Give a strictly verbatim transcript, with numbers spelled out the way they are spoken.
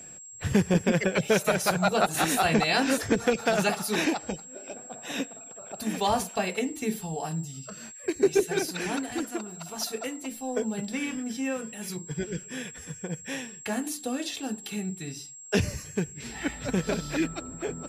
Ich dachte so, Murat, das ist dein Ernst? Er sagt so, du warst bei N T V, Andi. Ich sag so, Mann, Alter, was für N T V, mein Leben hier. Und er so, ganz Deutschland kennt dich.